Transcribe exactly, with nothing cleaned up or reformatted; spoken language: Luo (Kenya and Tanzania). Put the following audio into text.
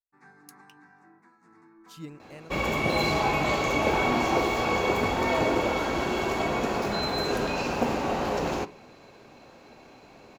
Chieng' en